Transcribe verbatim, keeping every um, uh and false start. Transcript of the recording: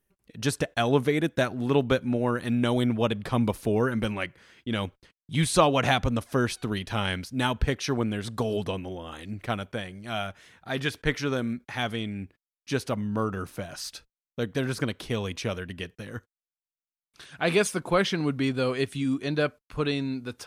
just to elevate it that little bit more and knowing what had come before and been like, you know, you saw what happened the first three times. Now picture when there's gold on the line kind of thing. Uh, I just picture them having just a murder fest. Like they're just going to kill each other to get there. I guess the question would be, though, if you end up putting the